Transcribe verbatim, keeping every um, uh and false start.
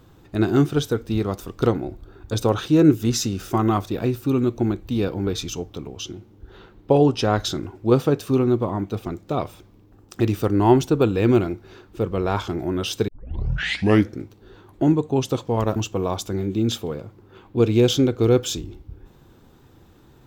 en 'n infrastruktuur wat verkrummel, is daar geen visie vanaf die uitvoerende komitee om kwessies op te los nie. Paul Jackson, hoofuitvoerende beampte van T A F, het die vernaamste belemmering vir belegging onderstreep. Sluitend, onbekostigbare belasting en diensfooie, oorheersende korrupsie,